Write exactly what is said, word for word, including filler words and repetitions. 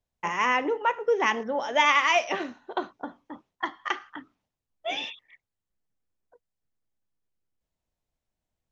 À, nước mắt nó cứ giàn giụa ra ấy.